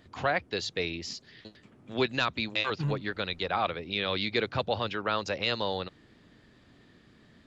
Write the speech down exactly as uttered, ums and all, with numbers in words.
crack this base would not be worth mm-hmm. what you're going to get out of it. You know, you get a couple hundred rounds of ammo and